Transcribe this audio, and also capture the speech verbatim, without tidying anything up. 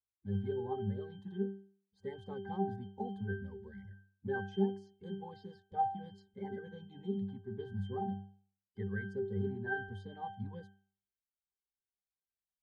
And if you have a lot of mailing to do, Stamps dot com is the ultimate no-brainer. Mail checks, invoices, documents, and everything you need to keep your business running. Get rates up to eighty-nine percent off U S